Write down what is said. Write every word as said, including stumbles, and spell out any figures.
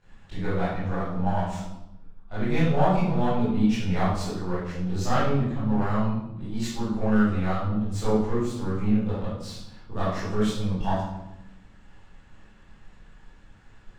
to go back and drop them off. I began walking along the beach in the opposite direction, designing to come around the eastward corner of the island and so approach the ravine of the huts without traversing the pond.